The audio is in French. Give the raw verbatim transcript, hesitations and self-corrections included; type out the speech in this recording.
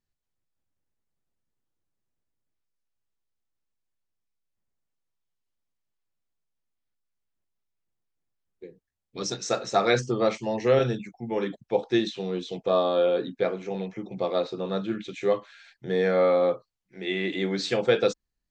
Ok. Bon, ça, ça- ça reste vachement jeune et du coup, bon, les coups portés, ils sont, ils sont pas euh, hyper durs non plus comparé à ceux d'un adulte, tu vois. Mais, euh, mais et aussi, en fait, à